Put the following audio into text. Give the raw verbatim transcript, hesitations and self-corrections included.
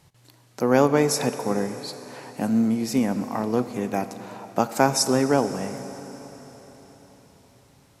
The railway's headquarters and museum are located at Buckfastleigh Railway.